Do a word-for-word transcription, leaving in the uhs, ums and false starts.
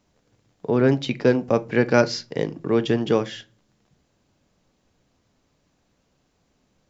Oden Chicken Paprikas and Rogan Josh